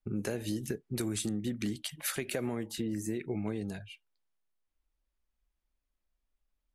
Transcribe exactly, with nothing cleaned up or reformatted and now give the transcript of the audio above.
David, d'origine biblique, fréquemment utilisé au Moyen Âge.